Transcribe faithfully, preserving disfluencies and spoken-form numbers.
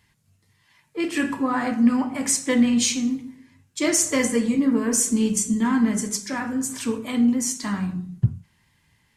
It required no explanation, just as the universe needs none as it travels through endless time.